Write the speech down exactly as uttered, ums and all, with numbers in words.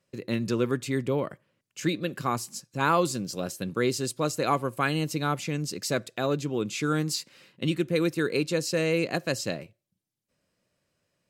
and delivered to your door. Treatment costs thousands less than braces, plus they offer financing options, accept eligible insurance, and you could pay with your H S A, F S A.